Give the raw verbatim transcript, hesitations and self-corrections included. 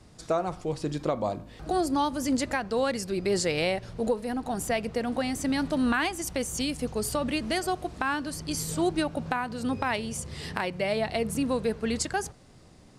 Está na força de trabalho. Com os novos indicadores do I B G E, o governo consegue ter um conhecimento mais específico sobre desocupados e subocupados no país. A ideia é desenvolver políticas